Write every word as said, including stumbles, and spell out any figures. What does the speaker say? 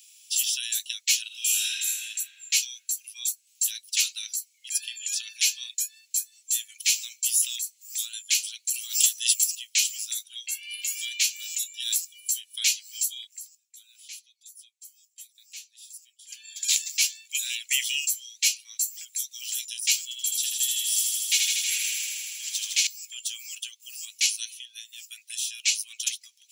Ciszę jak ja pierdolę. O kurwa, jak w dziadach Mickiewicza chyba. Nie wiem kto tam pisał, ale wiem, że kurwa kiedyś Mickiewicz mi zagrał kurwa fajną melodię i fajnie było. Ale wszystko to co było piękne kiedyś się skończyło. Ej, piwo, kurwa, tylko gorzej ktoś dzwoni do ciebie. Podzio, podzio, mordzio, kurwa, to za chwilę nie będę się rozłączać, no bo